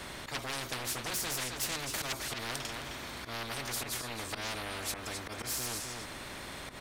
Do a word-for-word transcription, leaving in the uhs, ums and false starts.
a couple other things. So this is a tin cup here. Um, I think this one's from Nevada or something, but this is